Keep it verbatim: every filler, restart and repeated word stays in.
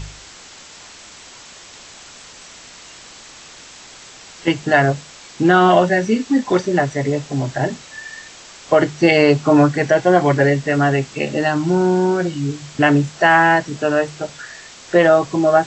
Sí, claro. No, o sea, sí es muy cursi la serie como tal, porque como que trata de abordar el tema de que el amor y la amistad y todo esto, pero como va